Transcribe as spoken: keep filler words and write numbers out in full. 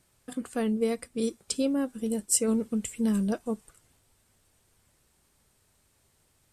Darin fallen Werke wie "Thema", "Variationen" und "Finale" op.